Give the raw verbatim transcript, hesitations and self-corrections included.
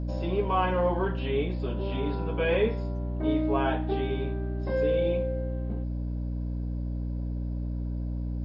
C minor over G, so G's in the bass, E flat, G, C,